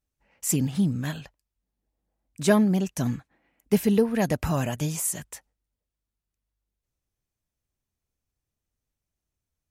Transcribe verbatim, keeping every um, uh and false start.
sin himmel. John Milton, Det förlorade paradiset.